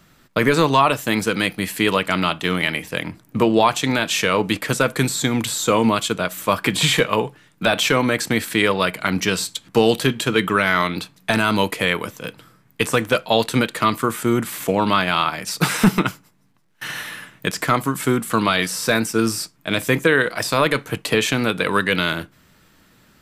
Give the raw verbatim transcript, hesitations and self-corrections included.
Like, there's a lot of things that make me feel like I'm not doing anything. But watching that show, because I've consumed so much of that fucking show, that show makes me feel like I'm just bolted to the ground and I'm okay with it. It's like the ultimate comfort food for my eyes. It's comfort food for my senses. And I think there, I saw like a petition that they were gonna